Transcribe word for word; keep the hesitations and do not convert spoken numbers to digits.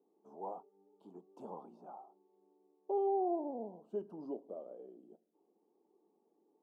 voix qui le terrorisa. « Oh, c'est toujours pareil.